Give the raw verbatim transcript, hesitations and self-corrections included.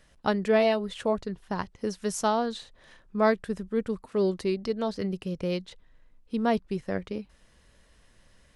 Andrea was short and fat. His visage, marked with brutal cruelty, did not indicate age. He might be thirty.